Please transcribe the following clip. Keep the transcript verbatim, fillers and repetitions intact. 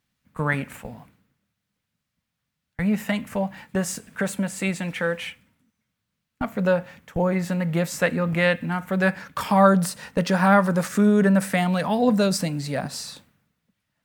grateful. Are you thankful this Christmas season, church? Not for the toys and the gifts that you'll get, not for the cards that you'll have or the food and the family, all of those things, yes.